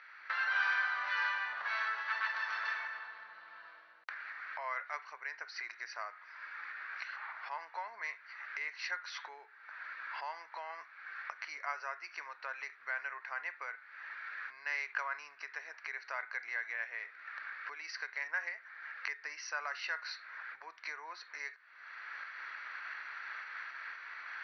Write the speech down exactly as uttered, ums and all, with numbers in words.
और अब खबरें तफसील के साथ। हांगकांग में एक शख्स को हांगकांग की आज़ादी के मुतालिक बैनर उठाने पर नए कवानीन के तहत गिरफ्तार कर लिया गया है। पुलिस का कहना है कि तेईस साला शख्स बुध के रोज़ एक